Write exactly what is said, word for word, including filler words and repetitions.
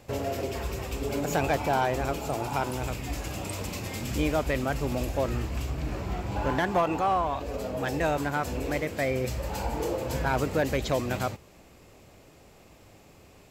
พระสังกัจจายนะครับ สองพัน นะครับนี่ก็เป็นวัตถุมงคลส่วนด้านบนก็เหมือนเดิมนะครับไม่ได้ไปพาเพื่อนๆไปชมนะครับ